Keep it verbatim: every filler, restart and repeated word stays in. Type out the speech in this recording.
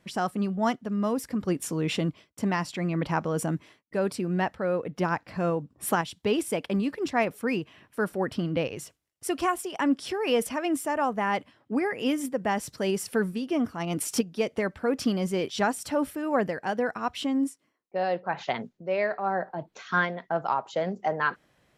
yourself and you want the most complete solution to mastering your metabolism, go to metpro.co slash basic and you can try it free for fourteen days. So Cassie, I'm curious, having said all that, where is the best place for vegan clients to get their protein? Is it just tofu or are there other options? Good question. There are a ton of options, and that's